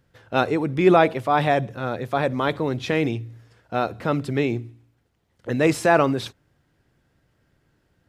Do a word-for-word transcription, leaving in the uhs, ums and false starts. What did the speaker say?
Uh, it would be like if I had uh, if I had Michael and Cheney uh, come to me, and they sat on this